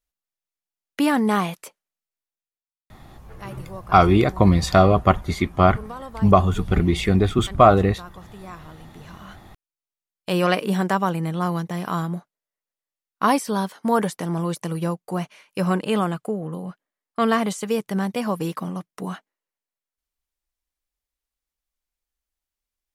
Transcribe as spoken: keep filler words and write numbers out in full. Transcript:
Pian näet. Había comenzado a participar bajo supervisión de sus padres. Ei ole ihan tavallinen lauantai-aamu. Ice Love-muodostelmaluistelujoukkue, johon Ilona kuuluu, on lähdössä viettämään tehoviikonloppua.